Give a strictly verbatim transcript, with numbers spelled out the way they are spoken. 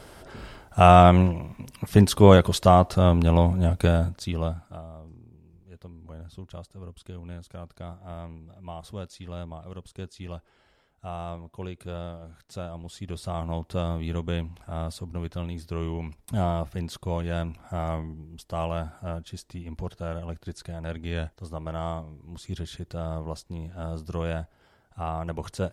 Finsko jako stát mělo nějaké cíle, je to součást Evropské unie, zkrátka má své cíle, má evropské cíle, kolik chce a musí dosáhnout výroby z obnovitelných zdrojů. Finsko je stále čistý importér elektrické energie, to znamená, musí řešit vlastní zdroje, a nebo chce